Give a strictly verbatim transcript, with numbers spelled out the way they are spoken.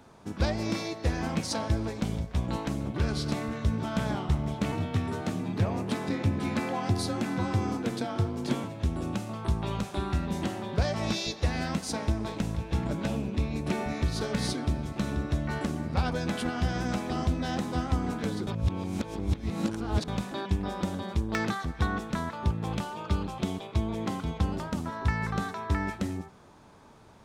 Lay down sadly, resting in my arms. Don't you think you want someone to talk to? Lay down sadly, no need to leave so soon. I've been trying all night long just to